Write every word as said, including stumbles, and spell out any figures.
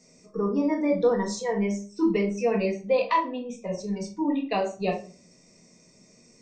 Proviene de donaciones, subvenciones de administraciones públicas y